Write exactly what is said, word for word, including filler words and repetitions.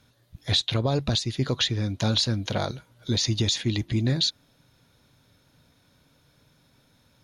Es troba al Pacífic occidental central: les illes Filipines.